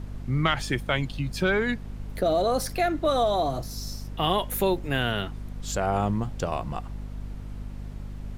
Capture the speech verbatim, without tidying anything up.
Massive thank you to Carlos Campos, Art Faulkner, Sam Dharma.